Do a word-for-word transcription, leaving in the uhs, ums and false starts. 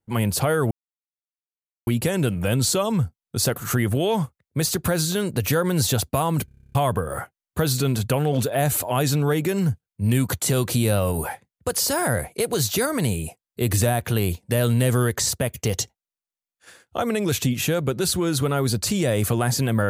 my entire weekend and then some. The Secretary of War. Mister President, the Germans just bombed Harbor. President Donald F. Eisenreagan. Nuke Tokyo. But sir, it was Germany. Exactly. They'll never expect it. I'm an English teacher, but this was when I was a T A for Latin America.